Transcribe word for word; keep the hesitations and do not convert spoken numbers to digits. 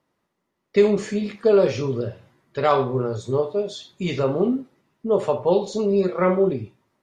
Té un fill que l'ajuda, trau bones notes i, damunt, no fa pols ni remolí.